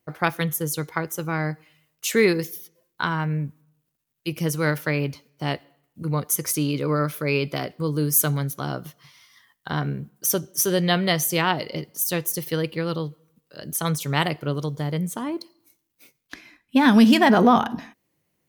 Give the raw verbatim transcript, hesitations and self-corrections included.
our preferences or parts of our truth um, because we're afraid that we won't succeed, or we're afraid that we'll lose someone's love. Um, so, so the numbness, yeah, it, it starts to feel like you're a little, it sounds dramatic, but a little dead inside. Yeah. We hear that a lot.